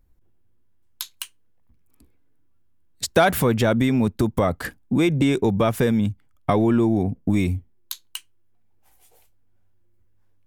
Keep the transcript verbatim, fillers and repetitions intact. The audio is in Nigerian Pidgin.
Start for Jabi Motor Park wey dey Obafemi Awolowo Way.